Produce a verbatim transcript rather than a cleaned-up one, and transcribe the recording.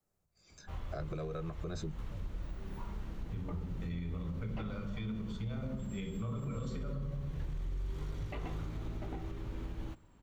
a colaborarnos con eso. Eh, con respecto a la fiebre porcina, eh, no recuerdo si era